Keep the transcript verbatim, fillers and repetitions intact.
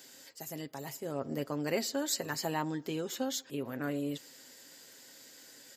Se hace en el Palacio de Congresos, en la sala multiusos, y bueno, y